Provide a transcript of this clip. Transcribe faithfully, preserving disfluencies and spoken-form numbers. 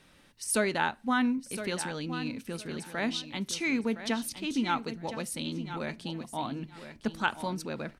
so that one, it feels really new, it feels really fresh, and two, we're just keeping up with what we're seeing working on the platforms where we're